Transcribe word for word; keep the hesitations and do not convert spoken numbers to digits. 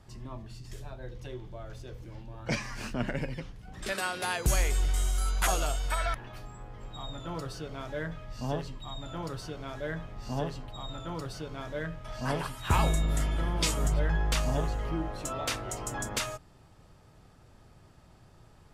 Number. She sit out there at the table by herself, if you don't mind. Alright. And I'm like, wait, hold up. Uh, my daughter's sitting out there. She uh-huh. she, uh, my daughter's sitting out there. She uh-huh. she, uh, my daughter's sitting out there. Uh-huh. How? My daughter's there. Uh-huh. She's cute. She like